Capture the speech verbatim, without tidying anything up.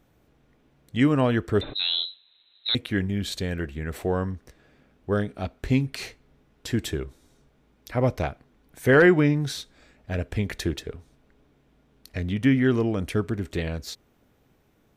You and all your personnel make your new standard uniform wearing a pink tutu. How about that? Fairy wings and a pink tutu. And you do your little interpretive dance.